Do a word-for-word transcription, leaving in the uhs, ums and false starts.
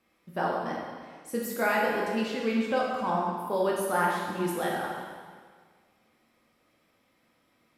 development. Subscribe at letitiaringe.com forward slash newsletter.